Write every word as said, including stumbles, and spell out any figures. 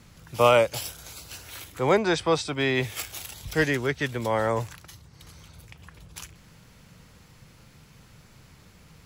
But the winds are supposed to be pretty wicked tomorrow.